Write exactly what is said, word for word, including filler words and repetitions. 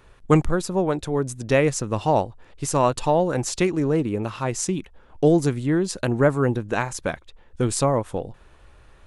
When Percival went towards the dais of the hall, he saw a tall and stately lady in the high seat, old of years and reverend of aspect, though sorrowful.